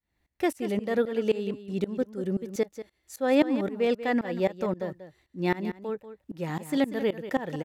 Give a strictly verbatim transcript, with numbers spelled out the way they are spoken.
മിക്ക സിലിണ്ടറുകളിലെയും ഇരുമ്പ് തുരുമ്പിച്ച് സ്വയം മുറിവേൽക്കാൻ വയ്യാത്തോണ്ട് ഞാനിപ്പോൾ ഗ്യാസ് സിലിണ്ടർ എടുക്കാറില്ല.